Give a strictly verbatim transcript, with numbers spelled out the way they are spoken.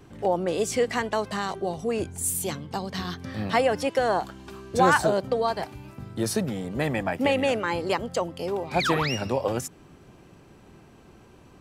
我每一次看到它，我会想到它。嗯、还有这个挖耳朵的，也是你妹妹买给你的。妹妹买两种给我。她觉得你很多儿